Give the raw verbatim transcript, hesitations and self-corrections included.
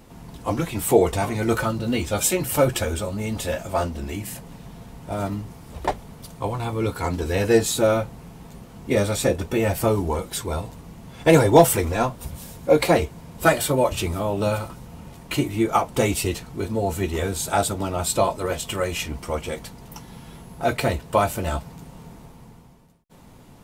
I'm looking forward to having a look underneath. I've seen photos on the internet of underneath. Um, I want to have a look under there. There's, uh, yeah, as I said, the B F O works well. Anyway, waffling now. Okay, thanks for watching. I'll uh, keep you updated with more videos as and when I start the restoration project. Okay, bye for now.